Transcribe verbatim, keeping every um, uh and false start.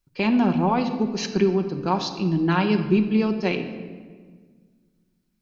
Bekende reisboekeskriuwer te gast yn de nije biblioteek.